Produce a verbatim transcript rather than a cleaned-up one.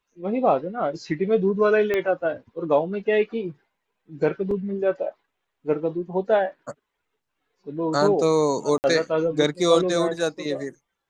वही बात है ना, सिटी में दूध वाला ही लेट आता है, और गांव में क्या है कि घर पे दूध मिल जाता है, घर का दूध होता है। सुबह हाँ उठो, तो अपना औरतें, ताजा ताजा घर दूध की निकालो औरतें उठ गाय भैंसों जाती है का। फिर।